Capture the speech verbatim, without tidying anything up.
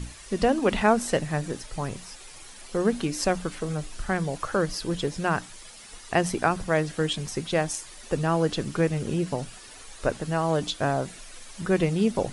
The Dunwood House set has its points, but Ricky suffered from the primal curse, which is not, as the Authorized Version suggests, the knowledge of good and evil, but the knowledge of good and evil.